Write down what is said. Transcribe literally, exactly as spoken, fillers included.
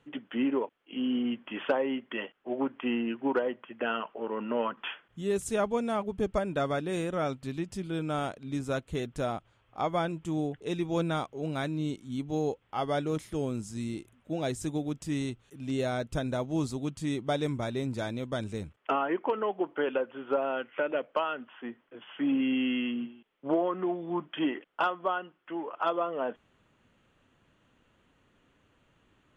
ibhiro i-decide ukuthi ku-right na or not. Yes, siyabona kuphephandaba le-Herald lithi lina lizakhetha abantu elibona ungani yibo abalohlonzi kungayisiko ukuthi liyathandabuza ukuthi balembale njani ebandleni. Ah ikona kuphela sizahlala phansi sibona ukuthi abantu abanga